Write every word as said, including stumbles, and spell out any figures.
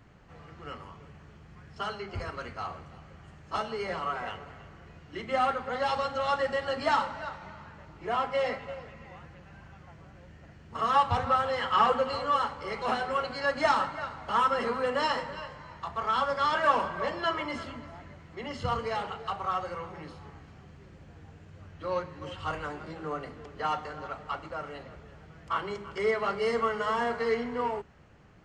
විකුණනවා. සල්ලි ටික ඇමරිකාවට. සල්ලි ඒ හරහා යනවා. ලිබියාවට ප්‍රජාතන්ත්‍රවාදය දෙන්න ගියා. ඉරාකේ මහා පරිමාණයේ ආයුධ දිනනවා ඒක හොයන්න ඕනේ කියලා ගියා. තාම හෙව්වේ නැහැ. අපරාධකාරයෝ මෙන්න මිනිස්සු මිනිස් වර්ගයාට අපරාධ කරන මිනිස්සු. ජෝර්ජ් බුෂ් හරිනම් ඉන්නෝනේ ජාත්‍යන්තර අධිකරණයේ. අනිත් ඒ වගේම නායකයෝ ඉන්නෝ